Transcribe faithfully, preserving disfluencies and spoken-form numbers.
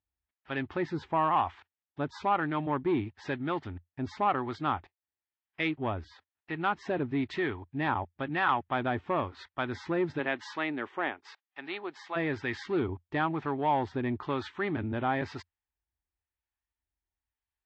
But in places far off, let slaughter no more be, said Milton, and slaughter was not. eight Was it not said of thee too, now, but now, by thy foes, by the slaves that had slain their France, and thee would slay as they slew, down with her walls that enclose freemen that I assist.